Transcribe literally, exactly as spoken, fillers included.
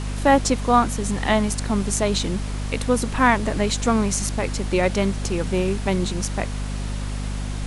Furtive glances and earnest conversation, it was apparent that they strongly suspected the identity of the avenging spectre.